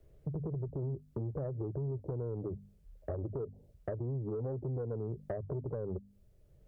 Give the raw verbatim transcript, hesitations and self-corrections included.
ఇటుకరికి ఇంకా వెయిటింగ్ లిస్ట్లోనే ఉంది. అందుకే అది ఏమవుతుందోనని ఆతృతగా ఉంది.